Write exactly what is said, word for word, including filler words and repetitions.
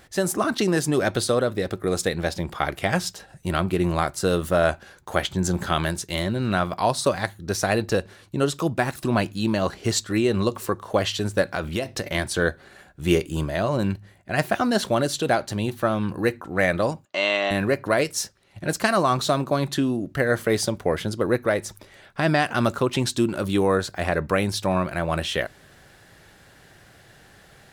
Since launching this new episode of the Epic Real Estate Investing Podcast, you know, I'm getting lots of uh, questions and comments in, and I've also act- decided to, you know, just go back through my email history and look for questions that I've yet to answer via email. And, and I found this one. It stood out to me from Rick Randall. And Rick writes, and it's kind of long, so I'm going to paraphrase some portions, but Rick writes, "Hi, Matt. I'm a coaching student of yours. I had a brainstorm and I want to share.